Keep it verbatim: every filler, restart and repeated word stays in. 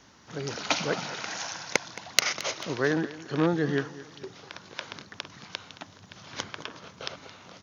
Right here. Right. Oh, right in, come under here.